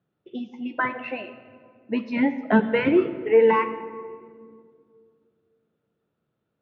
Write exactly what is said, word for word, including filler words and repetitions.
easily by train, which is a very relaxed.